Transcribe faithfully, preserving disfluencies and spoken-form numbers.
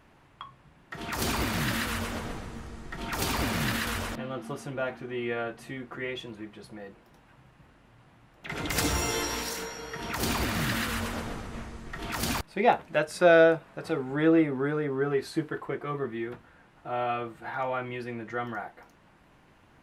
And let's listen back to the uh, two creations we've just made. So yeah, that's uh, that's a really, really, really super quick overview of how I'm using the drum rack.